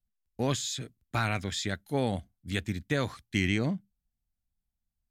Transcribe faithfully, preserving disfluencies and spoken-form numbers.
ως παραδοσιακό διατηρηταίο κτίριο